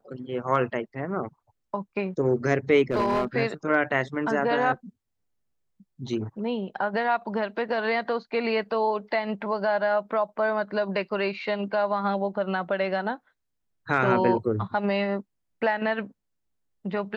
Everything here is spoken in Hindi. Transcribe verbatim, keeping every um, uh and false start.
और ये हॉल टाइप है ना, ओके। तो घर पे ही करूंगा, तो घर से फिर थोड़ा अटैचमेंट अगर ज्यादा है। आप जी। नहीं, अगर आप घर पे कर रहे हैं तो उसके लिए तो टेंट वगैरह प्रॉपर मतलब डेकोरेशन का वहां वो करना पड़ेगा ना। हाँ हाँ तो बिल्कुल। हमें प्लानर जो